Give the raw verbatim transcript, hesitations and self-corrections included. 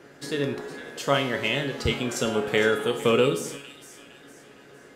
Interested in trying your hand at taking some repair photos?